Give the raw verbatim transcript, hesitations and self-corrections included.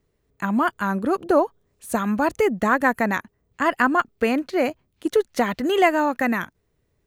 ᱟᱢᱟᱜ ᱟᱸᱜᱨᱚᱯ ᱫᱚ ᱥᱟᱢᱵᱟᱨ ᱛᱮ ᱫᱟᱜ ᱟᱠᱟᱱᱟ ᱟᱨ ᱟᱢᱟᱜ ᱯᱮᱱᱴ ᱨᱮ ᱠᱤᱪᱷᱩ ᱪᱟᱹᱴᱱᱤ ᱞᱟᱜᱟᱣ ᱟᱠᱟᱱᱟ ᱾